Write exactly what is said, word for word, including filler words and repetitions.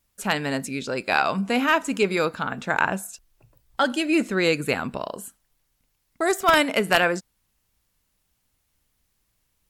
ten minutes usually go. They have to give you a contrast. I'll give you three examples. First one is that I was